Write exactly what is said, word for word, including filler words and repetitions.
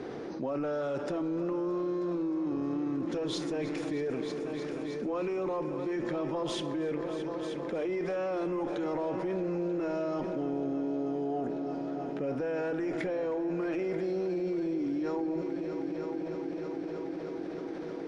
ولا تمنن تستكثر ولربك فاصبر فإذا نقر في الناقور فذلك يومئذ يوم